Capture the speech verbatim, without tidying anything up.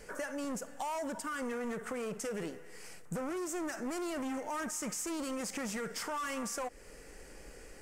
That means all the time you're in your creativity. The reason that many of you aren't succeeding is because you're trying so